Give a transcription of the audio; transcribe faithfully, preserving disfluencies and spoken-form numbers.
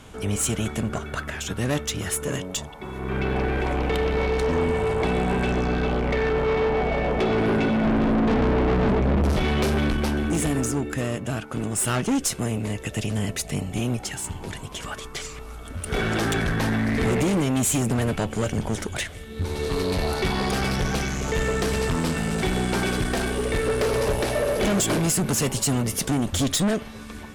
emisiji Ritam Popa kažu da je veče, jeste veče. Dizajner zvuka je Darko Milosavljević, moje ime je Katarina Epstein-Dimić, ja sam urednik i voditelj. Pojedine emisije iz domena popularne kulture. Današnju emisiju posvetit ćemo disciplini kičme,